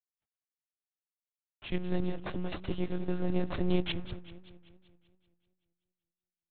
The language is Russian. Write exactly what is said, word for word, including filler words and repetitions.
Чем заняться мастери, когда заняться нечем?